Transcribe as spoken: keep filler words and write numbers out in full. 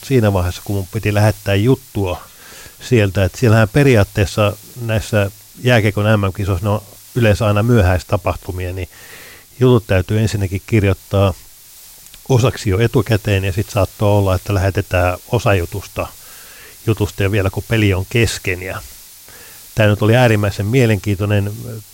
siinä vaiheessa, kun mun piti lähettää juttua sieltä, että siellähän periaatteessa näissä jääkiekon M M-kisoissa, ne on yleensä aina myöhäistapahtumia, niin jutut täytyy ensinnäkin kirjoittaa osaksi jo etukäteen, ja sitten saattoi olla, että lähetetään osa jutusta, jutusta ja vielä kun peli on kesken. Ja tämä nyt oli äärimmäisen mielenkiintoinen